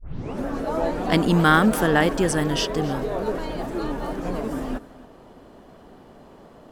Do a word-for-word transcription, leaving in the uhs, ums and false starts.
Ein Imam verleiht dir seine Stimme.